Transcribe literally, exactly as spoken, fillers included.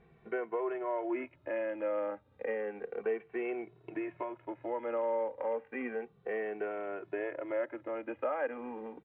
been voting all week, and uh, and they've seen these folks performing all all season, and uh, America's going to decide who